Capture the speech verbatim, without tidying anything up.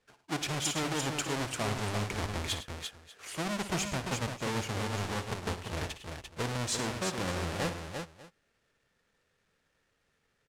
which has sold over twenty-five million copies. From the perspective of those who haven't read the book yet, they may say, "Hello,